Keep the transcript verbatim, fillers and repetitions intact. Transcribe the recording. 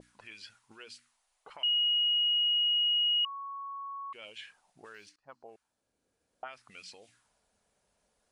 his wrist caught gush where his temple blast missile